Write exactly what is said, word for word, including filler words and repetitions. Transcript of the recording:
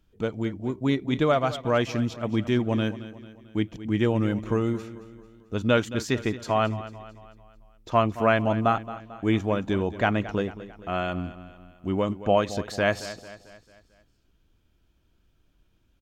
But we, we, we do have aspirations, and we do want to we we do want to improve. There's no specific time time frame on that. We just want to do organically. Um, we won't buy success.